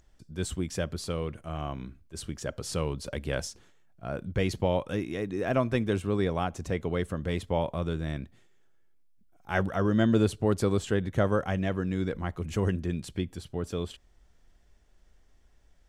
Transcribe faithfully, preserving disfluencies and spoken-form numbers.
this week's episode, um, this week's episodes, I guess. Uh, baseball, I, I don't think there's really a lot to take away from baseball other than I, I remember the Sports Illustrated cover. I never knew that Michael Jordan didn't speak to Sports Illustrated.